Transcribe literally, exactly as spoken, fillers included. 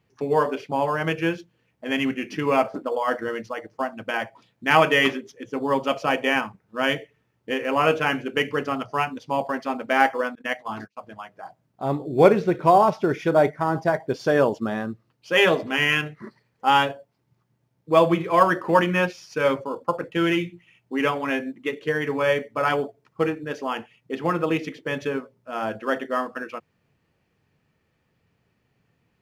four of the smaller images, and then he would do two ups with the larger image, like a front and a back. Nowadays, it's it's the world's upside down, right? It, a lot of times, the big print's on the front and the small print's on the back around the neckline or something like that. Um, what is the cost, or should I contact the salesman? Salesman. Uh, well, we are recording this, so for perpetuity, we don't want to get carried away, but I will put it in this line. It's one of the least expensive uh, direct-to-garment printers on